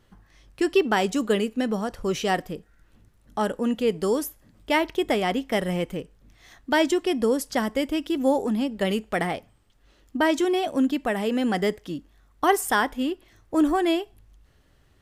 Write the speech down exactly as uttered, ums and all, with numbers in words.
क्योंकि बायजू गणित में बहुत होशियार थे और उनके दोस्त कैट की तैयारी कर रहे थे। बायजू के दोस्त चाहते थे कि वो उन्हें गणित पढ़ाए। बायजू ने उनकी पढ़ाई में मदद की और साथ ही उन्होंने